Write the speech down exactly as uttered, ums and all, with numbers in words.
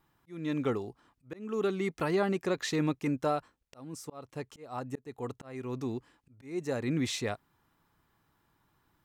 ಯೂನಿಯನ್ಗಳು ಬೆಂಗ್ಳೂರಲ್ಲಿ ಪ್ರಯಾಣಿಕ್ರ ಕ್ಷೇಮಕ್ಕಿಂತ ತಮ್ ಸ್ವಾರ್ಥಕ್ಕೆ ಆದ್ಯತೆ ಕೊಡ್ತಾ ಇರೋದು ಬೇಜಾರಿನ್ ವಿಷ್ಯ.